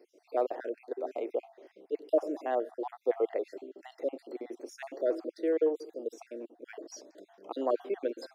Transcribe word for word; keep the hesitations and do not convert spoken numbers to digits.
the other hand, the behaviour. It doesn't have like variation. They tend to use the same types of materials in the same ways. Unlike humans,